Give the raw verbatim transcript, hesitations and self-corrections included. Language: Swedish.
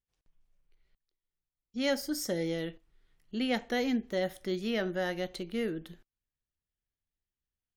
Jesus säger: leta inte efter genvägar till Gud.